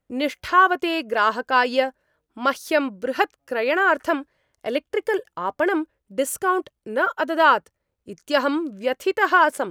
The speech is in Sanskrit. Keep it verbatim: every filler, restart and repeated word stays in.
निष्ठावते ग्राहकाय मह्यं बृहत् क्रयणार्थं एलेक्ट्रिकल् आपणं डिस्कौण्ट् न अददात् इत्यहं व्यथितः आसम्।